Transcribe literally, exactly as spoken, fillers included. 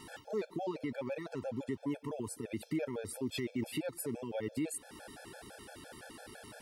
Но экологи говорят, это будет непросто, ведь первый случай инфекции, новая действие.